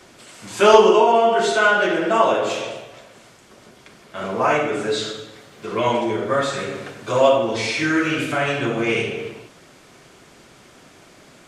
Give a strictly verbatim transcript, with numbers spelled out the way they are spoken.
Filled with all understanding and knowledge, and allied with this, the wrong way of mercy, God will surely find a way